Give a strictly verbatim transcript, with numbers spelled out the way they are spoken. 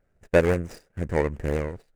The veterans had told him tales